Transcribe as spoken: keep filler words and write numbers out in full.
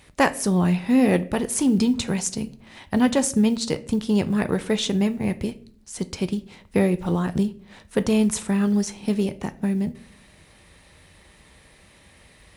That's all I heard, but it seemed interesting, and I just mentioned it thinking it might refresh your memory a bit, said Teddy very politely, for Dan's frown was heavy at that moment.